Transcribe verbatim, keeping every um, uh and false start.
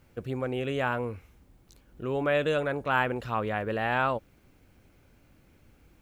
เธอพิมพ์วันนี้หรือยังรู้ไหมเรื่องนั้นกลายเป็นข่าวใหญ่ไปแล้ว